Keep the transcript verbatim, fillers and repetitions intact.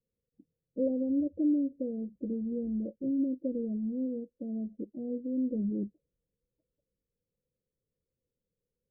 La banda comenzó escribiendo un material nuevo para su álbum debut.